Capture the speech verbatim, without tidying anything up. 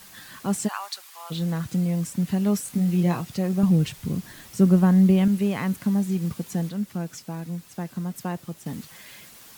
aus der Autobranche nach den jüngsten Verlusten wieder auf der Überholspur. So gewannen B M W eins Komma sieben Prozent und Volkswagen zwei Komma zwei Prozent.